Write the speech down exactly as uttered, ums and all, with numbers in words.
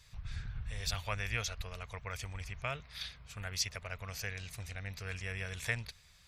eh, San Juan de Dios a toda la corporación municipal. Es una visita para conocer el funcionamiento del día a día del centro.